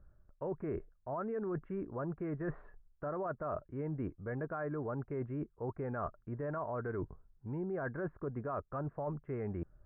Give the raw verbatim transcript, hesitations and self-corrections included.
Okay, onion వచ్చి one kgs, తర్వాత ఏంది బెండకాయలు వన్ కేజీ. ఓకేనా? ఇదేనా ఆర్డరు? మీ మీ అడ్రస్ కొద్దిగా కన్ఫర్మ్ చేయండి.